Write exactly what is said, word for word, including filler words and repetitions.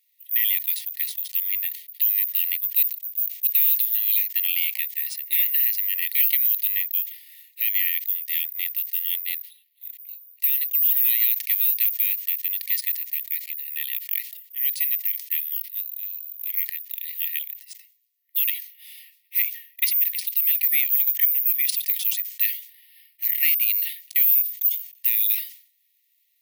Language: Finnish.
neljä kasvukeskusta, minne tunnetaan niinku tätä Aaltohan on lähtenyt liikenteeseen. Näinhän se menee. Kaikki muut on niinku häviäjäkuntia, niin tota noin, niin tää on niinku luonnollinen jatke. Valtio päättää, että nyt keskitetään kaikki näihin neljän vaihtoon. Ja nyt sinne tarvitsee rakentaa ihan helvetisti. Noniin. Hei, esimerkiksi tota meillä kävi, oliko kymmenen vai viisitoista jaksoa sitten Redin joukko täällä